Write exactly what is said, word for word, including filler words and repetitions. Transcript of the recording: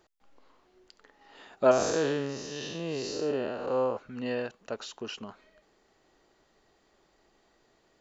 Мне так скучно.